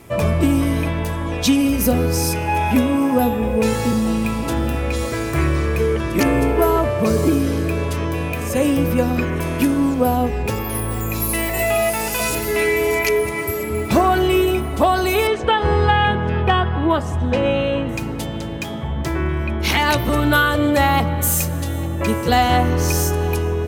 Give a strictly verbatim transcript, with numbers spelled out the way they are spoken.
Worthy, Jesus, you are worthy. You are worthy, Savior, you are holy. Holy is the Lamb that was slain. Heaven and earth declares